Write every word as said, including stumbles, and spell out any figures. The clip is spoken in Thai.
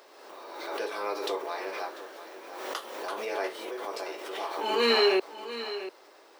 เดี๋ยวทางเราจะจดไว้นะครับแล้วมีอะไรที่ไม่พอใจหรือเปล่า